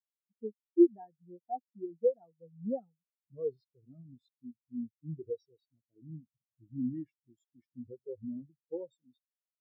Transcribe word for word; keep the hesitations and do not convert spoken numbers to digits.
possibilidade de votação geral da União. Nós esperamos que, com o fim do recesso natalino, os ministros que estão retornando possam